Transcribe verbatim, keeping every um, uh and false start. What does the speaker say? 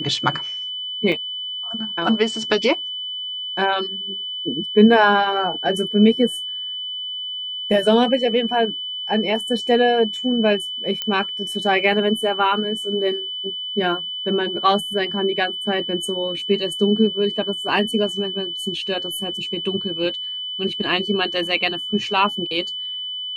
Geschmack. Ne. Und Ja. und wie ist es bei dir? Ähm, ich bin da also, für mich ist der Sommer würde ich auf jeden Fall an erster Stelle tun, weil's ich mag das total gerne, wenn's sehr warm ist und wenn ja, wenn man draußen sein kann die ganze Zeit, wenn's so spät erst dunkel wird. Ich glaube, das ist das Einzige, was mich manchmal 'n bisschen stört, dass es halt so spät dunkel wird. Und ich bin eigentlich jemand, der sehr gerne früh schlafen geht.